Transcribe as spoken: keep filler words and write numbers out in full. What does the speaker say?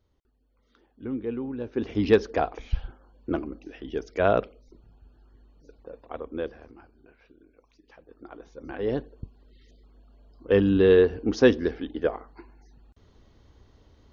اللونجة الأولى في الحجاز كار، نغمة الحجاز كار تعرضنا لها مع في تحدثنا على السماعيات المسجلة في الإذاعة.